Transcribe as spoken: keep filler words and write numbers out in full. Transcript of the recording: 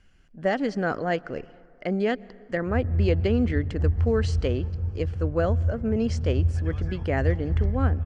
That is not likely, and yet there might be a danger to the poor state if the wealth of many states were to be gathered into one.